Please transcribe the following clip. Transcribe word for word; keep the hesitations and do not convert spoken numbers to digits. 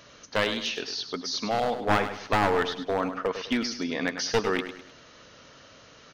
dioecious, with small white flowers borne profusely in axillary